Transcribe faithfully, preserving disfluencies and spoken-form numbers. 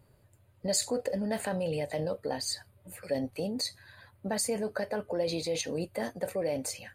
Nascut en una família de nobles florentins, va ser educat al col·legi jesuïta de Florència.